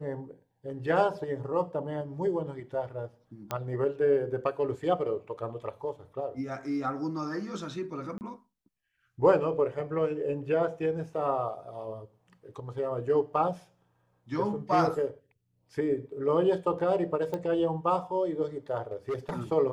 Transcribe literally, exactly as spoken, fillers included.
en, en jazz y en rock también hay muy buenas guitarras mm. al nivel de, de Paco Lucía, pero tocando otras cosas, claro. ¿Y, y alguno de ellos así, por ejemplo? Bueno, por ejemplo, en, en jazz tienes a, a, ¿cómo se llama? Joe Pass. Joe Pass. Que, sí, lo oyes tocar y parece que haya un bajo y dos guitarras. Y están mm. solos